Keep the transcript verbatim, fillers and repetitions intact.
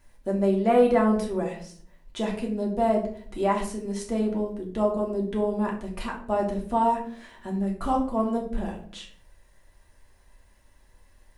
Then they lay down to rest, Jack in the bed, the ass in the stable, the dog on the doormat, the cat by the fire, and the cock on the perch.